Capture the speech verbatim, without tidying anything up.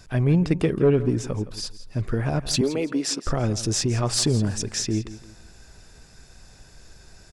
I mean to get rid of these hopes, and perhaps you may be surprised to see how soon I succeed.